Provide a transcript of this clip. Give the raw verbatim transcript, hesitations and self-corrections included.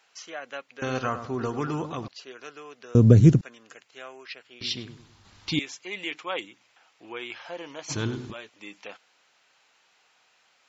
چې ادب د راټولولو او څېړلو د بهیر په نیمګړتیاو شقي شي. ټي اس ایلیټ وایي وایي هر نسل باید د